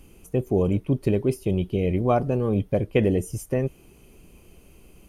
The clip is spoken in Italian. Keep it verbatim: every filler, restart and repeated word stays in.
fuori tutte le questioni che riguardano il perché dell'esistenza